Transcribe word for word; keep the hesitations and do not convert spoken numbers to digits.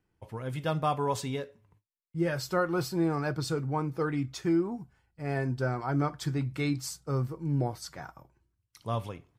Have you done Barbarossa yet? Yeah, start listening on episode one thirty-two, and um, I'm up to the gates of Moscow. Lovely.